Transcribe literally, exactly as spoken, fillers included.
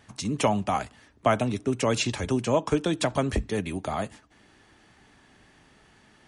展壯大。拜登亦都再次提到咗佢對習近平嘅了解。